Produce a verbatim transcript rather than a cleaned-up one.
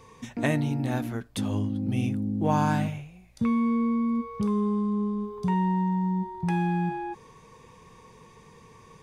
and he never told me why.